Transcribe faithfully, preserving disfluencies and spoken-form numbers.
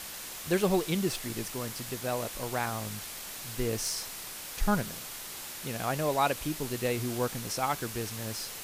there's a whole industry that's going to develop around this tournament. You know, I know a lot of people today who work in the soccer business